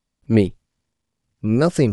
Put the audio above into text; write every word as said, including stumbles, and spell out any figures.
Me. Nothing.